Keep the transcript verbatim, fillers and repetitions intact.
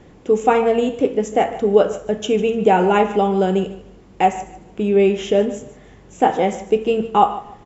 to finally take the step towards achieving their Lifelong Learning aspirations such as speaking out